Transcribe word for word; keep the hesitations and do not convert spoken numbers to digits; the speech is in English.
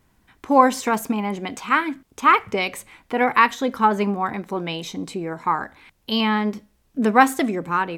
poor stress management ta- tactics that are actually causing more inflammation to your heart and the rest of your body,